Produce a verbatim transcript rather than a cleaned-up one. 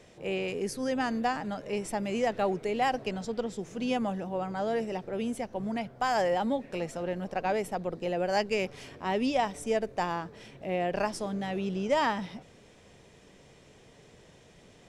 Eh, su demanda, no, esa medida cautelar que nosotros sufríamos los gobernadores de las provincias como una espada de Damocles sobre nuestra cabeza, porque la verdad que había cierta eh, razonabilidad